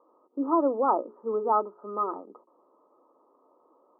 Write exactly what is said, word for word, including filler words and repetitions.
He had a wife who was out of her mind.